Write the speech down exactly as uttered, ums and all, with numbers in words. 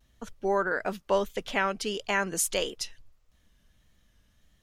border of both the county and the state.